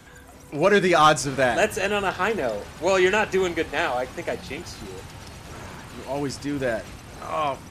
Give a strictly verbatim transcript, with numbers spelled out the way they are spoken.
What are the odds of that? Let's end on a high note. Well, you're not doing good now. I think I jinxed you. You always do that. Oh.